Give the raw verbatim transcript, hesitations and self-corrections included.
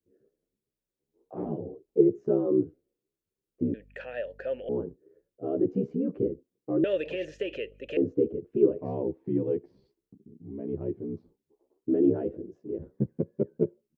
Oh, it's, um... Dude, Kyle, come on. Uh, the T C U kid. Or no, the Kansas State kid. The Kansas State kid. Felix. Oh, Felix. Many hyphens. Many hyphens, yeah.